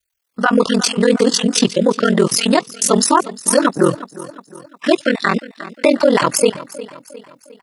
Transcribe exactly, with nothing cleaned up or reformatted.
và một hành trình nơi tứ chính chỉ có một con đường duy nhất, sống sót giữa học đường. Hết văn án, tên tôi là học sinh.